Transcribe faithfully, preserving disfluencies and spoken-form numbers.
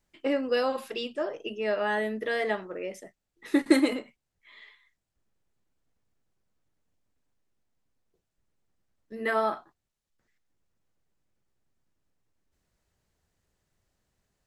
Es un huevo frito y que va dentro de la hamburguesa. No,